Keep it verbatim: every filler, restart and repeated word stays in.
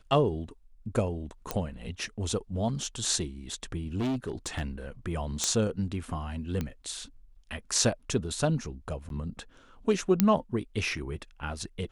Old gold coinage was at once to cease to be legal tender beyond certain defined limits, except to the central government, which would not reissue it as it